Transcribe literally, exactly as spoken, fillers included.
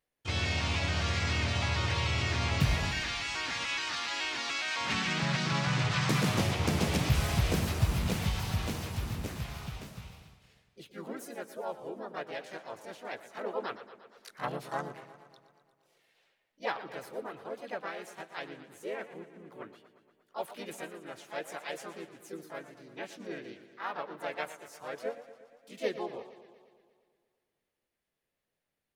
Ich begrüße dazu auch Roman Baderce aus der Schweiz. Hallo Roman. Hallo Frank. Ja, und dass Roman heute dabei ist, hat einen sehr guten Grund. Oft geht es dann um das Schweizer Eishockey bzw. die National League. Aber unser Gast ist heute D J Bobo.